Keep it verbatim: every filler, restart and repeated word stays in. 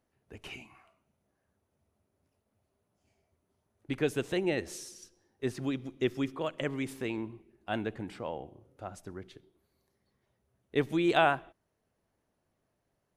the King. Because the thing is, is we've, if we've got everything under control, Pastor Richard, if we are